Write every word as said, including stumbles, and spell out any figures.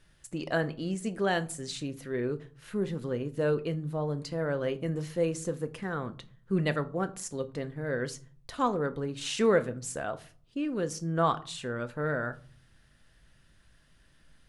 The uneasy glances she threw, furtively though involuntarily, in the face of the Count, who never once looked in hers, tolerably sure of himself. He was not sure of her.